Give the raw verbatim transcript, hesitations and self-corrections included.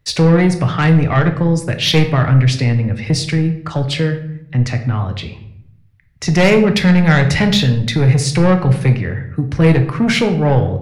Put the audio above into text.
Stories behind the articles that shape our understanding of history, culture, and technology. Today, we're turning our attention to a historical figure who played a crucial role